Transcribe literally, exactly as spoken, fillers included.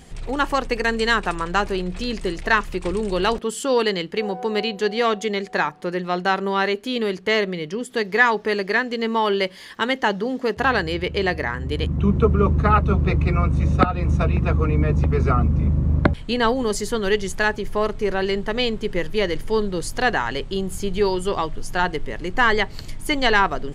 Una forte grandinata ha mandato in tilt il traffico lungo l'Autosole nel primo pomeriggio di oggi nel tratto del Valdarno Aretino. Il termine giusto è Graupel, Grandine Molle, a metà dunque tra la neve e la grandine. Tutto bloccato perché non si sale in salita con i mezzi pesanti. In A uno si sono registrati forti rallentamenti per via del fondo stradale insidioso. Autostrade per l'Italia segnalava ad un